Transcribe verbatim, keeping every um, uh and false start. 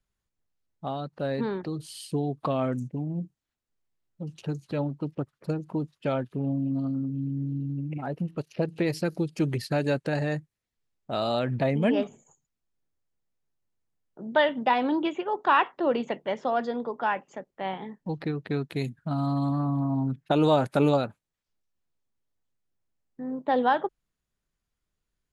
आता है हम्म। तो सौ काट दूं, और थक जाऊं तो पत्थर को चाटूं। आई थिंक पत्थर पे ऐसा कुछ जो घिसा जाता है, डायमंड। यस। पर डायमंड किसी को काट थोड़ी सकता है, सौ जन को काट सकता है। ओके ओके ओके, हाँ तलवार तलवार। हम्म, तलवार को